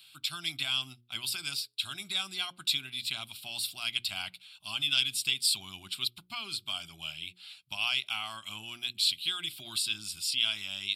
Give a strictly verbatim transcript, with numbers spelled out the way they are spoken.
for turning down, I will say this, turning down the opportunity to have a false flag attack on United States soil, which was proposed, by the way, by our own security forces, the C I A,